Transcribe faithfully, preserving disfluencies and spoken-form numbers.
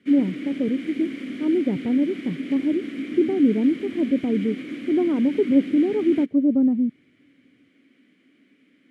ମୁଁ ଆଶା କରୁଛି ଯେ ଆମେ ଜାପାନରେ ଶାକାହାରୀ କିମ୍ବା ନିରାମିଷ ଖାଦ୍ୟ ପାଇବୁ ଏବଂ ଆମକୁ ଭୋକିଲା ରହିବାକୁ ହେବ ନାହିଁ।